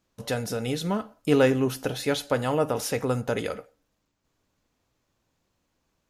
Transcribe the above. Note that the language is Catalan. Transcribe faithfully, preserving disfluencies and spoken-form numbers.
el jansenisme i la Il·lustració espanyola del segle anterior.